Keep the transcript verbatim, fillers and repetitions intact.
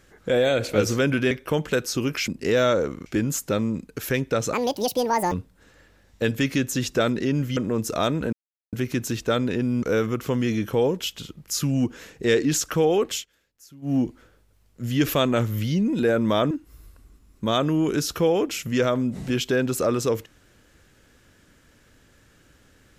Ja, ja, ich weiß. Also wenn du den komplett zurück eher binst, dann fängt das an. Mit wir spielen Warzone. Entwickelt sich dann in wir uns an, entwickelt sich dann in, äh, wird von mir gecoacht, zu er ist Coach, zu wir fahren nach Wien, lernen Manu. Manu ist Coach, wir haben, wir stellen das alles auf.